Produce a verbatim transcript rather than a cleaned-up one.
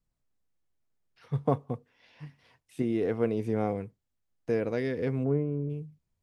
Sí, es buenísima, weón. De verdad que es muy...